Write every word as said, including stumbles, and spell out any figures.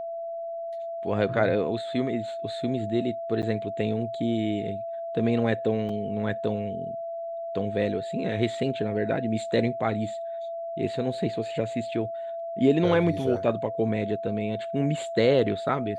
Porra, cara, os filmes, os filmes dele, por exemplo, tem um que também não é tão, não é tão, tão velho assim, é recente, na verdade, Mistério em Paris. Esse eu não sei se você já assistiu. E ele não Já é vi, muito já. voltado pra comédia também, é tipo um mistério, sabe?